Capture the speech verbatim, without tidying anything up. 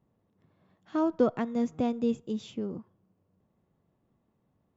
how to understand this issue